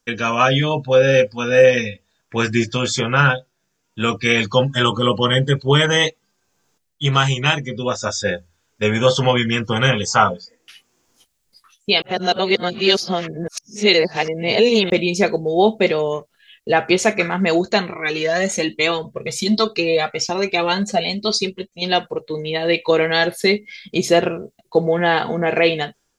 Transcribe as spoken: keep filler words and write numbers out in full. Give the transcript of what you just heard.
El caballo puede, puede, pues distorsionar lo que el, com- lo que el oponente puede imaginar que tú vas a hacer, debido a su movimiento en él, ¿sabes? Sí, a mí me han dado que no tíos son, no sé si dejar en él ni experiencia como vos, pero la pieza que más me gusta en realidad es el peón, porque siento que a pesar de que avanza lento, siempre tiene la oportunidad de coronarse y ser como una, una reina.